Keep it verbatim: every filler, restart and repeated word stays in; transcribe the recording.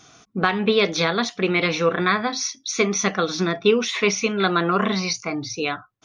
Van viatjar les primeres jornades sense que els natius fessin la menor resistència.